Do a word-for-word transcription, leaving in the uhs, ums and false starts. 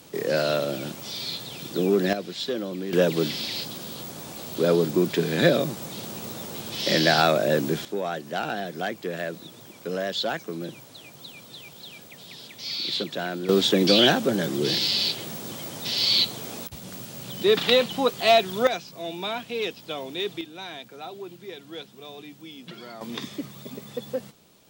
Uh, they wouldn't have a sin on me that would that would go to hell. And, I, and before I die, I'd like to have the last sacrament. Sometimes those things don't happen that way. They've been put at rest on my headstone. They'd be lying, because I wouldn't be at rest with all these weeds around me.